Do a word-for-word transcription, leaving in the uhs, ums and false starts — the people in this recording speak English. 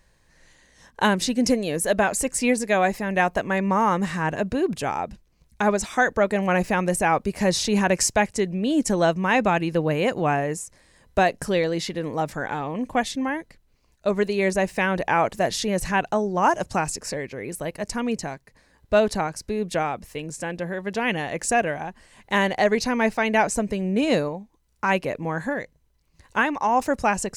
Um, she continues, about six years ago, I found out that my mom had a boob job. I was heartbroken when I found this out because she had expected me to love my body the way it was, but clearly she didn't love her own, question mark. Over the years, I found out that she has had a lot of plastic surgeries like a tummy tuck, Botox, boob job, things done to her vagina, et cetera. And every time I find out something new, I get more hurt. I'm all for plastic